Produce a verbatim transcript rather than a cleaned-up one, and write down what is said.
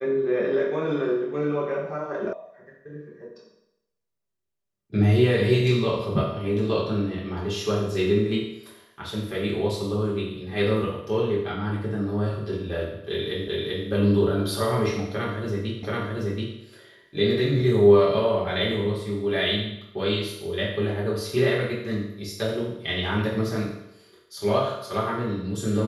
ال- الاجوان اللي الاجوان اللي هو جابها، لا هتختلف في الحته دي. ما هي هي دي اللقطة بقى، هي دي اللقطة ان معلش واحد زي ديمبلي عشان فريقه وصل دوري نهائي دوري الابطال يبقى معنى كده ان هو ياخد ال- ال- ال- ال- البالون دور. انا بصراحة مش مقتنع بحاجة زي دي، مقتنع بحاجة زي دي. لان ديمبلي هو اه على عيني وراسي ولاعيب كويس ولاعب كل حاجة، بس في لعيبة جدا يستاهلوا. يعني عندك مثلا صلاح صلاح عامل الموسم ده